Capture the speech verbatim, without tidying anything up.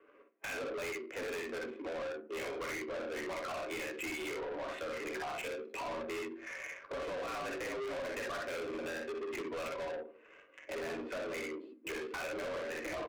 as of late pivoted to this more, you know, whether you want to call it E S G or more socially conscious policies, or for a while they say we don't want to dip our toes into this, this is too political, and then suddenly, just out of nowhere, they say, oh,